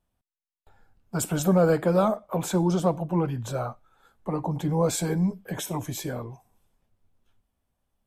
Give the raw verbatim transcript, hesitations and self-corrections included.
Després d'una dècada, el seu ús es va popularitzar, però continua sent extraoficial.